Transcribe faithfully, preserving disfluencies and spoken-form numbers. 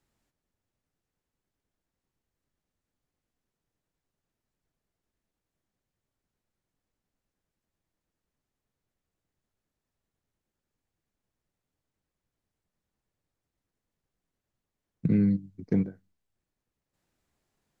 Mm, entiendo.